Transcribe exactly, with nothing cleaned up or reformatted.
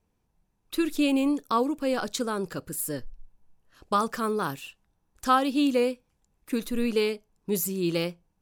Türkiye'nin Avrupa'ya açılan kapısı. Balkanlar, tarihiyle, kültürüyle, müziğiyle,